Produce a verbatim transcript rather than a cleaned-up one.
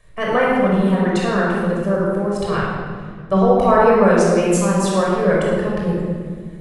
At length, when he had returned for the third or fourth time, the whole party arose and made signs to our hero to accompany them.